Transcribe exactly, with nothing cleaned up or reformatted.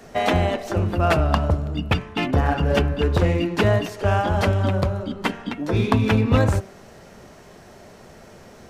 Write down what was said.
have some fun. Now that the change has come, we must